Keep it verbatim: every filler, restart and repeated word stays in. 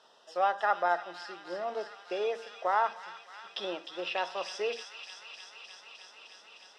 Só acabar com segunda, terça, quarta e quinta. Deixar só sexta.